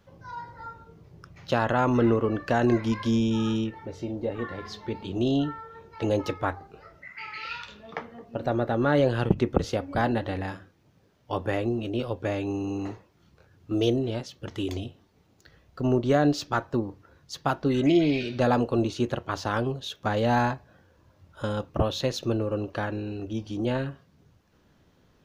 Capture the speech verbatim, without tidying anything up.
cara menurunkan gigi mesin jahit high speed ini dengan cepat. Pertama-tama yang harus dipersiapkan adalah obeng, ini obeng min ya, seperti ini. Kemudian sepatu. Sepatu ini dalam kondisi terpasang supaya uh, proses menurunkan giginya